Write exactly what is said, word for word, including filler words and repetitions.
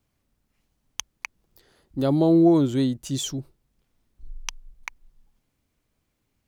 Nyamang wonzoi tisu.